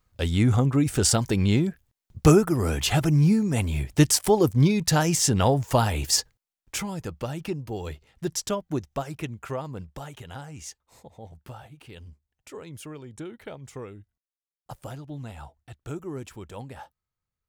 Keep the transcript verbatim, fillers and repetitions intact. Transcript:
Are you hungry for something new? Burger Urge have a new menu that's full of new tastes and old faves. Try the Bacon Boy that's topped with bacon crumb and bacon ace. Oh, bacon. Dreams really do come true. Available now at Burger Urge Wodonga.